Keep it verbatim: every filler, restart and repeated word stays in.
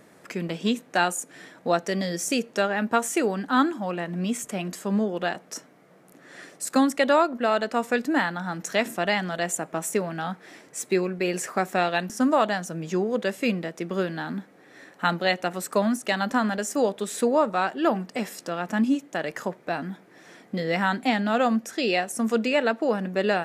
kunde hittas och att det nu sitter en person anhållen misstänkt för mordet. Skånska Dagbladet har följt med när han träffade en av dessa personer, spolbilschauffören som var den som gjorde fyndet i brunnen. Han berättar för Skånskan att han hade svårt att sova långt efter att han hittade kroppen. Nu är han en av de tre som får dela på en belöning.